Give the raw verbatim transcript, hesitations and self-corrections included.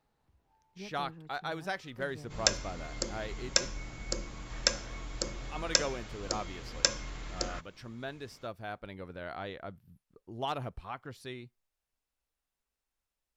Shocked. I, I was actually very surprised by that. I, it, it, I'm going to go into it, obviously. Uh, but tremendous stuff happening over there. I, I A lot of hypocrisy.